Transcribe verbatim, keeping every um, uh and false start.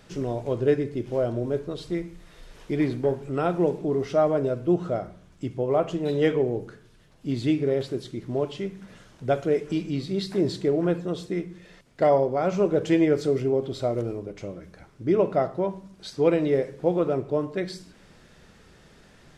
Odrediti pojam umetnosti ili zbog naglog urušavanja duha i povlačenja njegovog iz igre estetskih moći, dakle i iz istinske umetnosti kao važnoga činioca u životu savremenog čoveka. Bilo kako, stvoren je pogodan kontekst